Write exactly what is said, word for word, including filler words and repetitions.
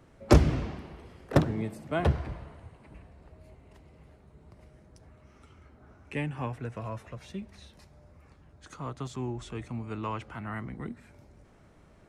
Bring it to the back. Again, half leather, half cloth seats. This car does also come with a large panoramic roof.